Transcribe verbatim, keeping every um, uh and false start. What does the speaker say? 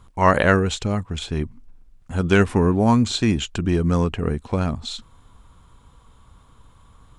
Our aristocracy had therefore long ceased to be a military class.